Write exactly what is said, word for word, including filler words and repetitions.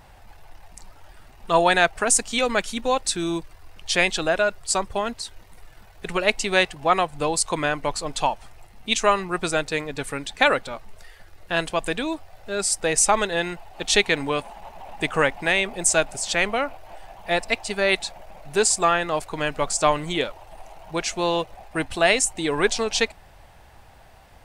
Now when I press a key on my keyboard to change a letter at some point, it will activate one of those command blocks on top, each one representing a different character. And what they do is they summon in a chicken with the correct name inside this chamber and activate this line of command blocks down here, which will replace the original chicken